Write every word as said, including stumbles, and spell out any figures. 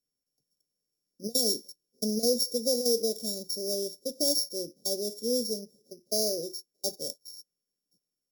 Note, in most of the Labour councillors protested by refusing to propose budgets.